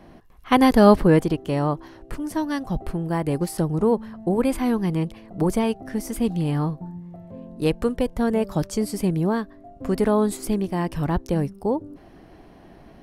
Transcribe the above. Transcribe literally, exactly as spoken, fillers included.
하나 더 보여드릴게요. 풍성한 거품과 내구성으로 오래 사용하는 모자이크 수세미예요. 예쁜 패턴의 거친 수세미와 부드러운 수세미가 결합되어 있고